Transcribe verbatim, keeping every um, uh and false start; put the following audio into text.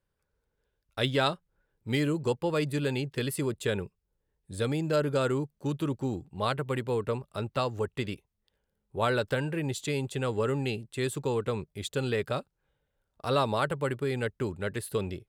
అయ్యా మీరు గొప్ప వైద్యులని తెలిసి వచ్చాను జమీందారుగారు కూతురుకు మాట పడిపోవటం అంతా వట్టిది వాళ్ల తండ్రి నిశ్చయించిన వరుణ్ణి చేసుకోవటం ఇష్టంలేక అలా మాట పడిపోయినట్టు నటిస్తోంది.